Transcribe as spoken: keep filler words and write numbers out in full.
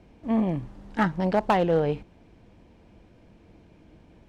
อืมอ่ะงั้นก็ไปเลย